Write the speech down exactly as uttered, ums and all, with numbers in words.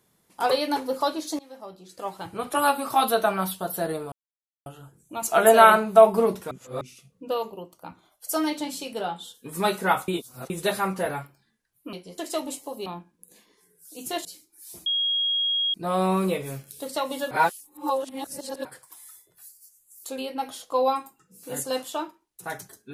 Ale jednak wychodzisz, czy nie wychodzisz? Trochę. No trochę wychodzę tam na spacery może. Na spacery. Ale na, do ogródka. Do ogródka. W co najczęściej grasz? W Minecraft i w The Huntera. Co chciałbyś powiedzieć? I coś? No nie wiem. Czy chciałbyś, żeby... A... Czyli jednak szkoła jest lepsza? Tak.